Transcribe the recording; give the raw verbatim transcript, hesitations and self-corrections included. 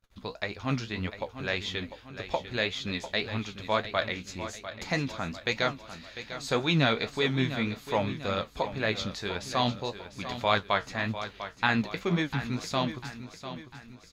Put eight hundred in your population. The population is eight hundred divided by eighty is ten times bigger. So we know if we're moving from the population to a sample, we divide by ten, and if we're moving from the sample to